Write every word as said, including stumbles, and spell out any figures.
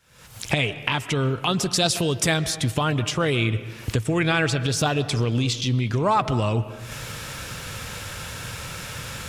Hey, after unsuccessful attempts to find a trade, the 49ers have decided to release Jimmy Garoppolo.